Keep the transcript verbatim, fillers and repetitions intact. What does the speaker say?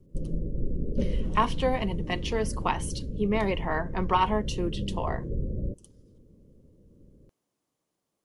After an adventurous quest, he married her and brought her to Jitor.